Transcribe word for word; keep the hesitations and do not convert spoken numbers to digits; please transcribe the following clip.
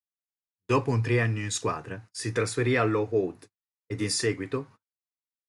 Dopo un triennio in squadra, si trasferì allo Odd ed in seguito